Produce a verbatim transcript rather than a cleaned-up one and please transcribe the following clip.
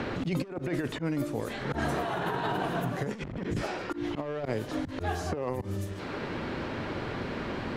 you get a bigger tuning fork. Okay? All right. So